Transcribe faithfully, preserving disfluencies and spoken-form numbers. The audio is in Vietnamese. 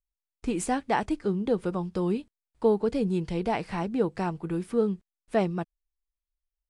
Thị giác đã thích ứng được với bóng tối, cô có thể nhìn thấy đại khái biểu cảm của đối phương, vẻ mặt